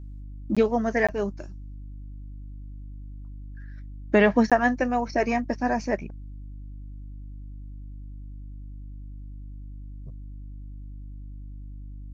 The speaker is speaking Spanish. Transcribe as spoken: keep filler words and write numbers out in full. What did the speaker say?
yo como terapeuta, pero justamente me gustaría empezar a hacerlo.